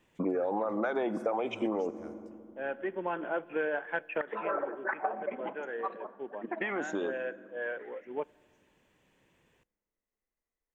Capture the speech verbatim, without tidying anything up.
Ya onlar nereye gitti ama hiç bilmiyorum. بيجوا مع أب حد شاركين موجودين في المدينة كوبا. في misin?